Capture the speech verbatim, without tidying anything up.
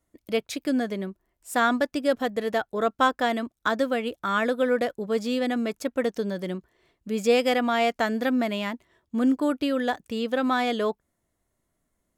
രക്ഷിക്കുന്നതിനും സാമ്പത്തിക ഭദ്രത ഉറപ്പാക്കാനും അതുവഴി ആളുകളുടെ ഉപജീവനം മെച്ചപ്പെടുത്തുന്നതിനും വിജയകരമായ തന്ത്രം മെനയാൻ മുൻകൂട്ടിയുള്ള തീവ്രമായ ലോക്